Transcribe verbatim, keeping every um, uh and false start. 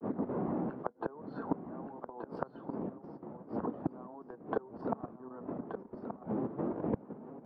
But toads, we know about such things, we know that toads are European toads.